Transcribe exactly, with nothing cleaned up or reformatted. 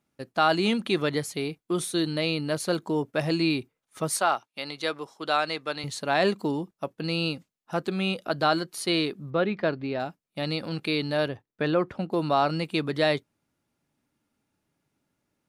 तालीम की वजह से उस नई नस्ल को पहली फसा यानी जब खुदा ने बने इसराइल को अपनी हतमी अदालत से बरी कर दिया, यानी उनके नर पेलोठों को मारने के बजाय